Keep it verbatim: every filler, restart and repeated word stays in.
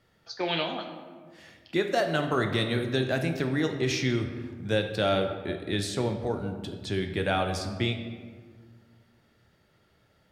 What's going on? Give that number again. You know, the, I think the real issue that uh, is so important to, to get out is being